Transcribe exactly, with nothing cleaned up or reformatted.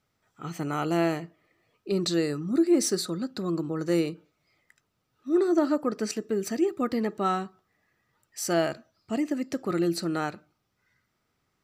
அதனால் என்று முருகேசு சொல்ல துவங்கும் பொழுதே, மூணாவதாக கொடுத்த ஸ்லிப்பில் சரியாக போட்டேனப்பா சார் பரிதவித்த குரலில் சொன்னார்.